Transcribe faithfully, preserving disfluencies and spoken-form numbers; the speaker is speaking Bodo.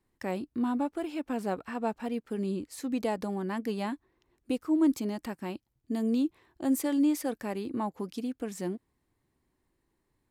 थाखाय माबाफोर हेफाजाब हाबाफारिफोरनि सुबिदा दङ ना गैया, बेखौ मोनथिनो थाखाय नोंनि ओनसोलनि सोरखारि मावख'गिरिफोरजों